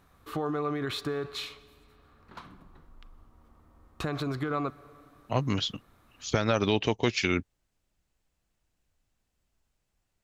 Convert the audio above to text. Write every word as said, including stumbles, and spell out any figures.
Four millimeter stitch. Tension's good on the... Abi mesela Fener'de oto koç